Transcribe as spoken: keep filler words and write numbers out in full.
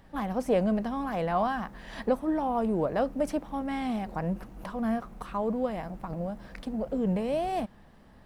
หลายแล้วเขาเสียเงินเป็นเท่าไหร่แล้วอะแล้วเขารออยู่แล้วไม่ใช่พ่อแม่ขวัญเท่านั้นเขาด้วยอะฝั่งนู้นคิดว่าอื่นเด้